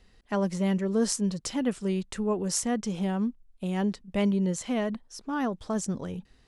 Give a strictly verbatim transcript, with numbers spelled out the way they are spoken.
Alexander listened attentively to what was said to him, and, bending his head, smiled pleasantly.